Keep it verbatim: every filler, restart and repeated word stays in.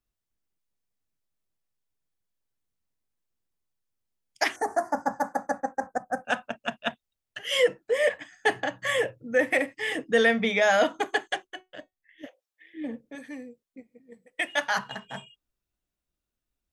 De- del Envigado.